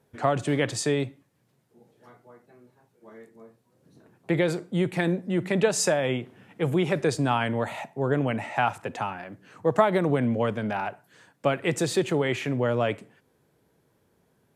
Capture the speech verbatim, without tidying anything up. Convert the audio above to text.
cards do we get to see? Why, why can have, why, why because you can you can just say, if we hit this nine, we're we're going to win half the time. We're probably going to win more than that, but it's a situation where like